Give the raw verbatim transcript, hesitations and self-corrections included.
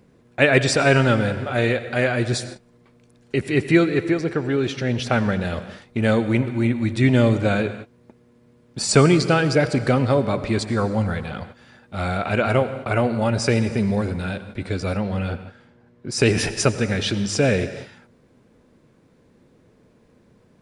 I, I just, I don't know, man. I, I, I just, it, it feels, it feels like a really strange time right now. You know, we, we, we do know that Sony's not exactly gung ho about P S V R one right now. Uh, I, I don't, I don't want to say anything more than that because I don't want to say something I shouldn't say.